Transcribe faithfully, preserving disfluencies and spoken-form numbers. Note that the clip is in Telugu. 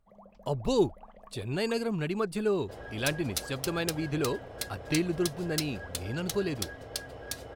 అబ్బో! చెన్నై నగరం నడిమధ్యలో ఇలాంటి నిశ్శబ్దమైన వీధిలో అద్దె ఇల్లు దొరుకుతుందని నేను అనుకోలేదు.